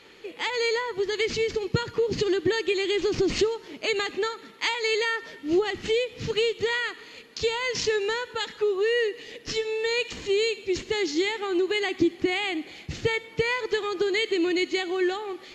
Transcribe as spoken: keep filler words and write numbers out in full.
Elle est là, vous avez suivi son parcours sur le blog et les réseaux sociaux, et maintenant, elle est là. Voici Frida. Quel chemin parcouru du Mexique, puis stagiaire en Nouvelle-Aquitaine, cette terre de randonnée des Monédières Hollande,